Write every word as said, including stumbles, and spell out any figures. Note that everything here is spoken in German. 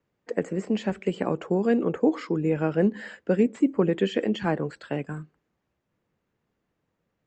Als wissenschaftliche Autorin und Hochschullehrerin beriet sie politische Entscheidungsträger.